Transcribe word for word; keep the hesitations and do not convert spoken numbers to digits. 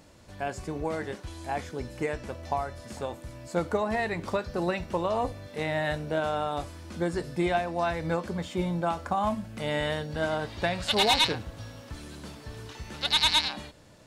as to where to actually get the parts and so forth. So go ahead and click the link below and uh, visit D I Y milking machine dot com, and uh, thanks for watching.